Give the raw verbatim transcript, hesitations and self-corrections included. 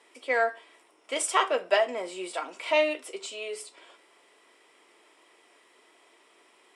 secure. This type of button is used on coats. It's used